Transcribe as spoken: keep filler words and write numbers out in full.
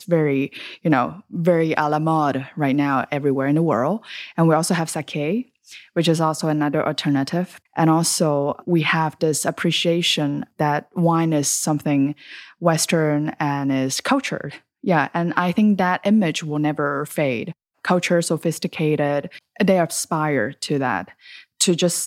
It's very, you know, very a la mode right now everywhere in the world. And we also have sake, which is also another alternative. And also we have this appreciation that wine is something Western and is cultured. Yeah, and I think that image will never fade. Culture, sophisticated, they aspire to that, to just